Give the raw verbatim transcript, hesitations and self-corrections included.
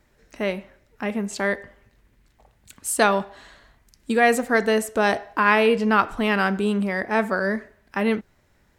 Okay, I can start. So, you guys have heard this, but I did not plan on being here ever. I didn't